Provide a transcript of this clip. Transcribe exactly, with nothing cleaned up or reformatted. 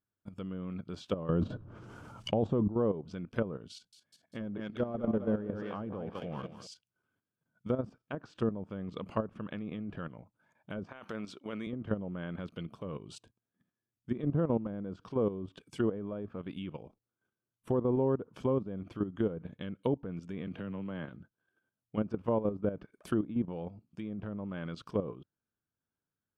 the moon, the stars, also groves and pillars, and God under various idol forms. Thus, external things apart from any internal, as happens when the internal man has been closed. The internal man is closed through a life of evil. For the Lord flows in through good, and opens the internal man, whence it follows that through evil the internal man is closed.